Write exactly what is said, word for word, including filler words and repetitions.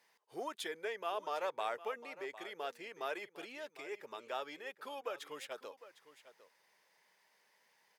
હું ચેન્નઈમાં મારા બાળપણની બેકરીમાંથી મારી પ્રિય કેક મંગાવીને ખૂબ જ ખુશ હતો.